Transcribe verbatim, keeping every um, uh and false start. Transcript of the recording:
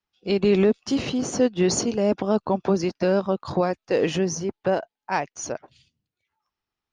Il est le petit-fils du célèbre compositeur croate Josip Hatze.